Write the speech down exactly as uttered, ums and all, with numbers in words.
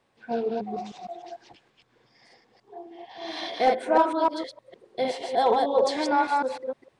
It probably just, it, it will turn off the